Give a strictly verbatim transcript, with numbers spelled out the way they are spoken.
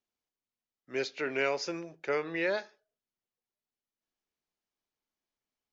Mister Nelson come yet?